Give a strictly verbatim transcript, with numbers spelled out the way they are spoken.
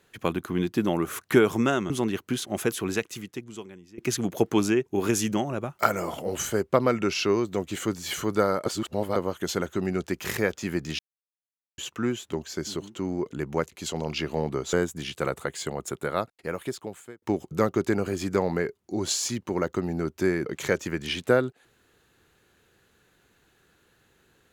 Je parle de communauté dans le cœur même. Nous en dire plus en fait sur les activités que vous organisez. Qu'est-ce que vous proposez aux résidents là-bas? Alors, on fait pas mal de choses. Donc, il faut, il faut on va voir que c'est la communauté créative et digitale. Plus, donc c'est surtout les boîtes qui sont dans le giron de seize, Digital Attraction, et cetera. Et alors, qu'est-ce qu'on fait pour, d'un côté, nos résidents, mais aussi pour la communauté créative et digitale?